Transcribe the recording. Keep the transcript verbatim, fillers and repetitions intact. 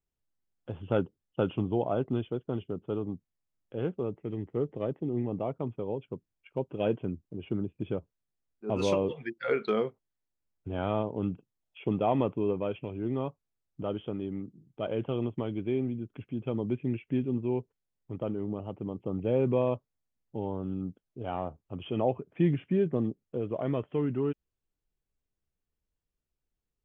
Es ist halt, ist halt schon so alt, ne? Ich weiß gar nicht mehr, zweitausendelf oder zweitausendzwölf, dreizehn, irgendwann da kam es heraus. Ich glaube, ich glaub dreizehn, aber ich bin mir nicht sicher. Ja, das ist schon Aber ordentlich alt, ja. ja, und schon damals, so, da war ich noch jünger. Da habe ich dann eben bei Älteren das mal gesehen, wie die es gespielt haben, ein bisschen gespielt und so. Und dann irgendwann hatte man es dann selber. Und ja, habe ich dann auch viel gespielt, dann äh, so einmal Story durch.